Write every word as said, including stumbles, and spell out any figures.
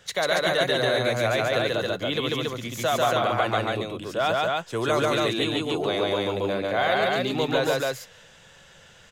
Sekarang kita ada dengan saya dalam tadi lepas kisah bahan-bahan untuk kisah. Saya ulang-ulang lagi untuk orang yang mendengarkan lima belas